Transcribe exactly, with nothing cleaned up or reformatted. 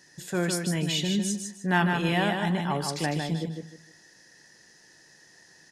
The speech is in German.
First Nations nahm er eine ausgleichende